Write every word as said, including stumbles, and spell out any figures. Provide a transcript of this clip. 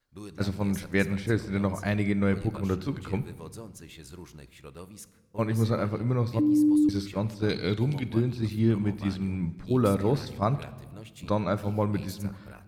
Also von Schwert und Schild sind ja noch einige neue Pokémon dazugekommen. Und ich muss halt einfach immer noch sagen, dieses ganze Rumgedönse hier mit diesem Polaros fand, dann einfach mal mit diesem